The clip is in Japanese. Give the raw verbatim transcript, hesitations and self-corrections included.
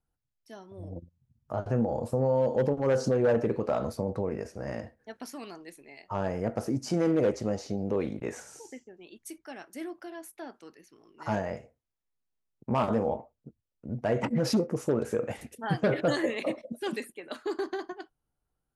じゃあもう、あ、でも、そのお友達の言われてることは、あの、その通りですね。やっぱそうなんですね。はい。やっぱいちねんめが一番しんどいです。そうですよね。いちから、ゼロからスタートですもんね。はい。まあでも、大体の仕事そうですよね。まあね、まあね、そうですけど。